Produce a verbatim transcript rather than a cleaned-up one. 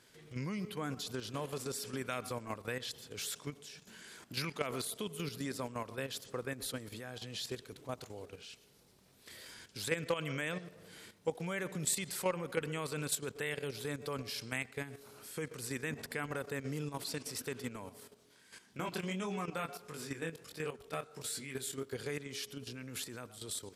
Muito antes das novas acessibilidades ao Nordeste, as scouts, deslocava-se todos os dias ao Nordeste, perdendo só em viagens cerca de quatro horas. José António Melo, ou como era conhecido de forma carinhosa na sua terra, José António Chemeca, foi Presidente de Câmara até mil novecentos e setenta e nove. Não terminou o mandato de Presidente por ter optado por seguir a sua carreira e estudos na Universidade dos Açores.